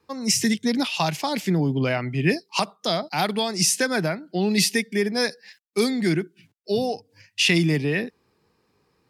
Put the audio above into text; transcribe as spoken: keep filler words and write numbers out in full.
istediklerini harfi harfine uygulayan biri. Hatta Erdoğan istemeden onun isteklerine öngörüp o şeyleri